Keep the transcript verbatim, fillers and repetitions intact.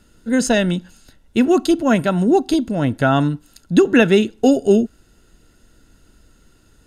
Sa ami. Et Wookie point com, Wookie point com, W O O